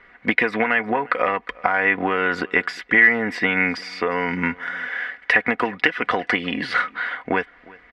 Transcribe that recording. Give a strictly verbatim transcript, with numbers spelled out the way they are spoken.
Because when I woke up, I was experiencing some technical difficulties with